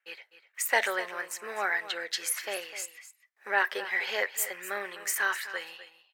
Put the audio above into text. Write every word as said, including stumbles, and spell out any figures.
settling once more on Georgie's face, rocking her hips and moaning softly.